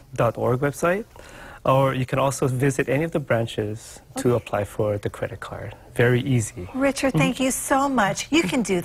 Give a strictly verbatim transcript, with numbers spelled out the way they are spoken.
dot org website, or you can also visit any of the branches okay. to apply for the credit card. Very easy. Richard, thank mm-hmm. you so much. You can do